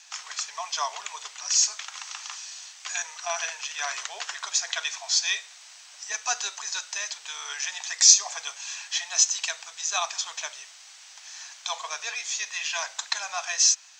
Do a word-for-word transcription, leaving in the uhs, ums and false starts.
Oui, c'est Manjaro le mot de passe. M A N J A R O. Et comme c'est un clavier français, il n'y a pas de prise de tête ou de génuflexion, enfin de gymnastique un peu bizarre à faire sur le clavier. Donc on va vérifier déjà que Calamares